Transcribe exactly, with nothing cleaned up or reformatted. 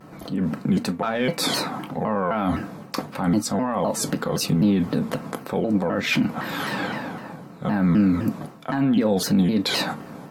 You need to buy it or uh, find it somewhere else because you need the full version. Um, and you also need